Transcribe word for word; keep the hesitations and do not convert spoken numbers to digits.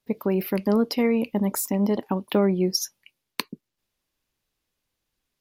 typically for military and extended outdoor use.